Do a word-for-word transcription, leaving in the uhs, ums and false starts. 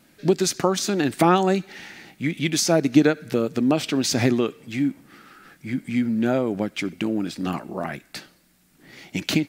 with this person, and finally you, you decide to get up the, the muster and say, hey, look, you, you, you know what you're doing is not right. And can't